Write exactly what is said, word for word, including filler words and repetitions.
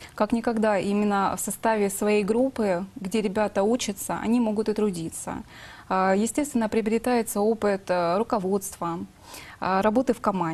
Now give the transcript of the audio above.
Как никогда именно в составе своей группы, где ребята учатся, они могут и трудиться. Естественно, приобретается опыт руководства, работы в команде.